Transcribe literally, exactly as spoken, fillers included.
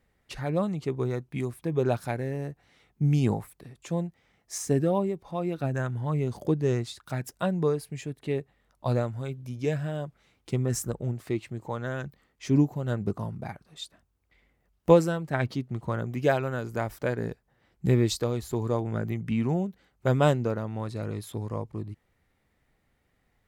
کلانی که باید بیفته بالاخره میفته، چون صدای پای قدم‌های خودش قطعاً باعث میشد که آدم‌های دیگه هم که مثل اون فکر میکنن شروع کنن به گام برداشتن. بازم تأکید میکنم دیگه الان از دفتر نوشته های سهراب اومدیم بیرون و من دارم ماجرای سهراب رو دیگه